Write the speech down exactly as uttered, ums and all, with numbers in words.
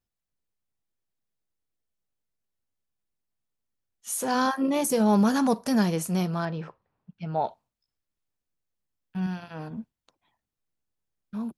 さんねん生はまだ持ってないですね、周りでも。うーん。なん